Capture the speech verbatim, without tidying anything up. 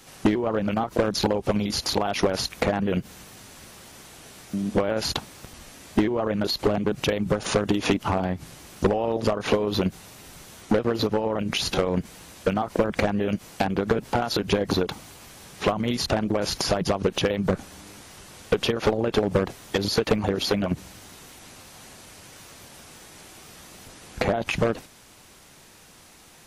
You are in the northward slope of East slash West Canyon. West. You are in a splendid chamber thirty feet high. The walls are frozen. Rivers of orange stone. An awkward canyon, and a good passage exit. From east and west sides of the chamber. A cheerful little bird is sitting here singing. Catchbird.